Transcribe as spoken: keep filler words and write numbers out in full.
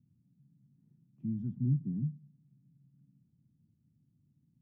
Jesus moved in.